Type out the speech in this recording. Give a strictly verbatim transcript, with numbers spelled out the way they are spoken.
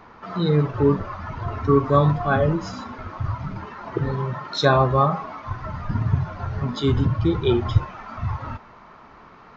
input program files and Java J D K eight.